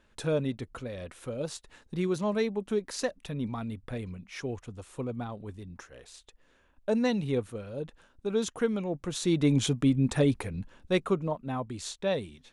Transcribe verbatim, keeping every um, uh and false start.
Turney declared first that he was not able to accept any money payment short of the full amount with interest, and then he averred that as criminal proceedings had been taken, they could not now be stayed.